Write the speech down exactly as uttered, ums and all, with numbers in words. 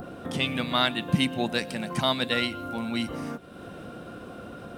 kingdom-minded people that can accommodate when we